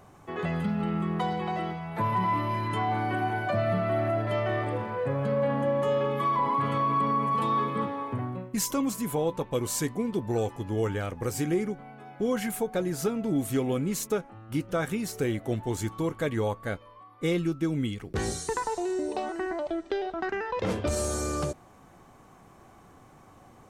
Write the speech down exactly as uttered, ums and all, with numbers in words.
Estamos de volta para o segundo bloco do Olhar Brasileiro, hoje focalizando o violonista, guitarrista e compositor carioca Hélio Delmiro.